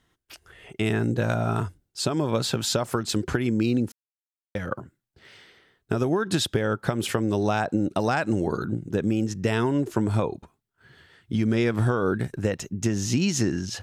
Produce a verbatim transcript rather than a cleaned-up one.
And uh, some of us have suffered some pretty meaningful despair. Now, the word despair comes from the Latin, a Latin word that means down from hope. You may have heard that diseases